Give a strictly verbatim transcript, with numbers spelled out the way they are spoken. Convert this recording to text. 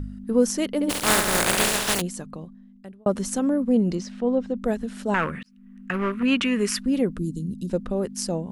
We will sit in the arbor under the honeysuckle, and while the summer wind is full of the breath of flowers, I will read you the sweeter breathing of a poet's soul.